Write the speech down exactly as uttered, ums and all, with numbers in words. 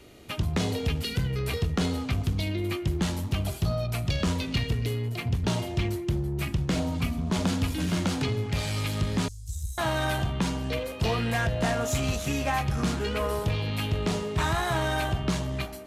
こんな楽しい日が来るの。ああ